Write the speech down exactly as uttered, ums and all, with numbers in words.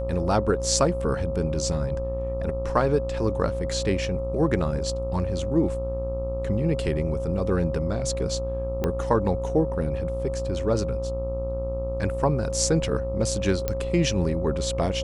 An elaborate cipher had been designed and a private telegraphic station organized on his roof, communicating with another in Damascus, where Cardinal Corkran had fixed his residence. And from that center, messages occasionally were dispatched